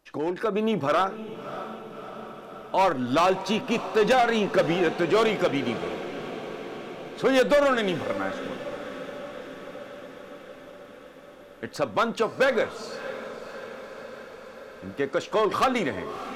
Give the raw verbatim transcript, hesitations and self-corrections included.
Account कभी नहीं भरा और लालची की तिजारी कभी तिजोरी कभी नहीं भरी। सो ये दोनों ने नहीं भरना इसको। It's a bunch of beggars. इनके कशकोल खाली रहेंगे।